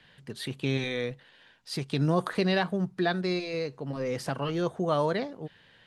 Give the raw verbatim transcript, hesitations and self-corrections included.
Que Si es que, si es que no generas un plan de, como de desarrollo de jugadores,